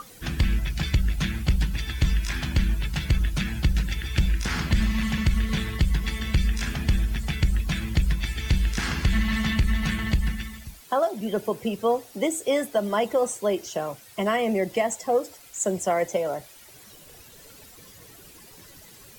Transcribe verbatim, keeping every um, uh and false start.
Hello, beautiful people. This is the Michael Slate Show, and I am your guest host, Sansara Taylor.